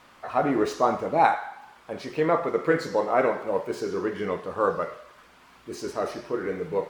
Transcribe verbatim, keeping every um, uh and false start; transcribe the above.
how do you respond to that? And she came up with a principle, and I don't know if this is original to her, but this is how she put it in the book.